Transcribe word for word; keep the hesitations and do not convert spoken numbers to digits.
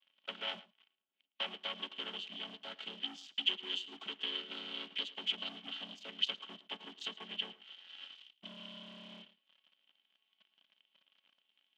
prawda? Mamy tablo, które rozwijamy, tak, więc gdzie tu jest ukryty yy, pies pogrzebany w mechanice, jakbyś tak kró- pokrótce powiedział.